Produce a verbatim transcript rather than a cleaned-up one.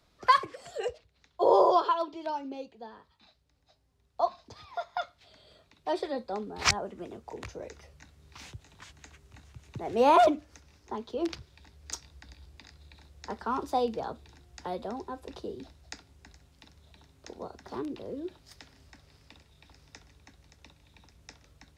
Oh, how did I make that? Oh, I should have done that. That would have been a cool trick. Let me in. Thank you. I can't save you. I don't have the key. But what I can do...